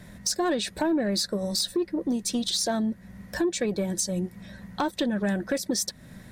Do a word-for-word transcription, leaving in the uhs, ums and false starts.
Scottish primary schools frequently teach some country dancing, often around Christmas time.